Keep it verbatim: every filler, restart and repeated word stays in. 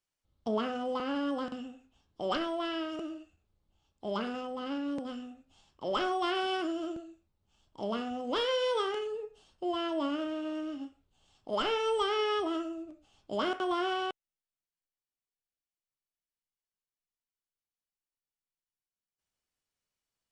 La la la, la la, la la la, la la, la la la, la la, la la la.